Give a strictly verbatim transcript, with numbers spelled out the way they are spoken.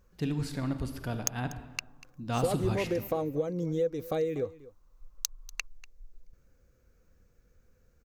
తెలుగు శ్రవణ పుస్తకాల యాప్ దాసు భాష